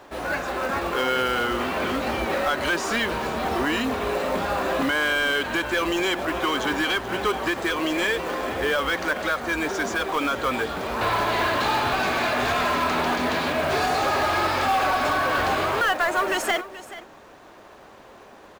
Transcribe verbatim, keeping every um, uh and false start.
euh, Agressive, oui, mais déterminée plutôt, je dirais plutôt déterminée et avec la clarté nécessaire qu'on attendait. Par exemple, le sel.